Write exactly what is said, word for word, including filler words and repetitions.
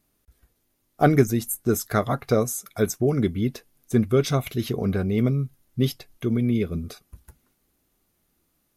Angesichts des Charakters als Wohngebiet sind wirtschaftliche Unternehmen nicht dominierend.